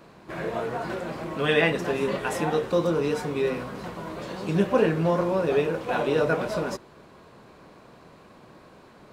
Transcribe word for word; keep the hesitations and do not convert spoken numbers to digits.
Nueve años estoy haciendo todos los días un video. Y no es por el morbo de ver la vida de otra persona.